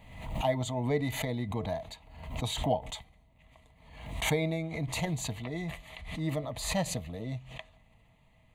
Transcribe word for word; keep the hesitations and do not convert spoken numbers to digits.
I was already fairly good at, the squat. Training intensively, even obsessively,